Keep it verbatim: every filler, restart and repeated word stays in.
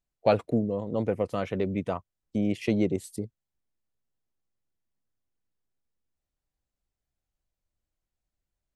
Qualcuno, non per forza una celebrità. Chi sceglieresti?